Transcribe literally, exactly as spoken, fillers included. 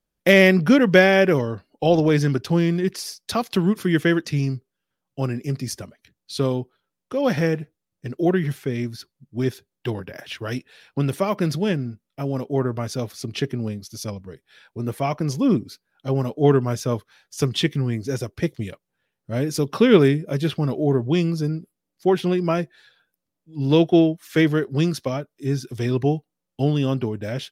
And good or bad, or all the ways in between, it's tough to root for your favorite team on an empty stomach. So go ahead and order your faves with DoorDash, right? When the Falcons win, I want to order myself some chicken wings to celebrate. When the Falcons lose, I want to order myself some chicken wings as a pick-me-up, right? So clearly, I just want to order wings, and fortunately, my local favorite wing spot is available only on DoorDash.